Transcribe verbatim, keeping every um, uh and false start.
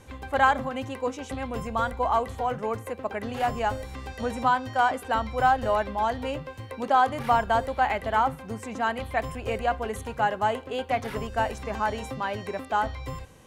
फरार होने की कोशिश में मुलजिमान को आउटफॉल रोड से पकड़ लिया गया। मुलजिमान का इस्लामपुरा लॉर्ड मॉल में मुतादिद वारदातों का एतराफ। दूसरी जानिब फैक्ट्री एरिया पुलिस की कार्रवाई, एक कैटेगरी का इश्तिहारी इस्माइल गिरफ्तार।